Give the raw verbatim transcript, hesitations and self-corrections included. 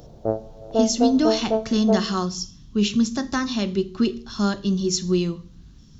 His widow had claimed the house, which Mister Tan had bequeathed her in his will.